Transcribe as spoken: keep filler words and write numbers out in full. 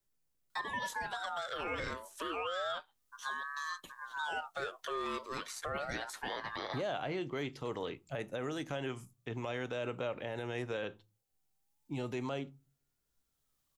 Yeah, I agree totally. I, I really kind of admire that about anime, that, you know, they might